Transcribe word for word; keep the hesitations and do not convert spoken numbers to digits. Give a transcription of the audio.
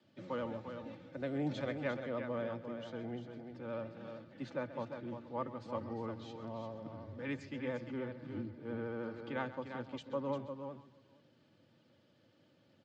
folyamat. Ennek nincsenek ilyen pillanatban olyan játékosai, mint, mint uh, Tiszler Patrik, Varga Szabolcs, a Belicki Gergő, uh, Király Patrik kispadon.